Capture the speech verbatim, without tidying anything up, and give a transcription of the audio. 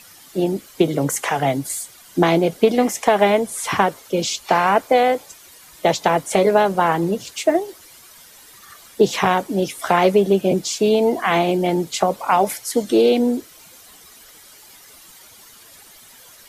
in Bildungskarenz. Meine Bildungskarenz hat gestartet, der Start selber war nicht schön. Ich habe mich freiwillig entschieden, einen Job aufzugeben.